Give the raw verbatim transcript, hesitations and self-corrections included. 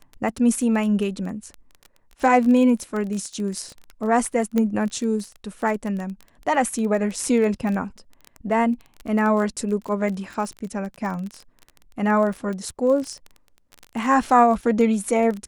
Let me see my engagements. Five minutes for these Jews. Orestes did not choose to frighten them. Let us see whether Cyril cannot. Then an hour to look over the hospital accounts. An hour for the schools. A half hour for the reserved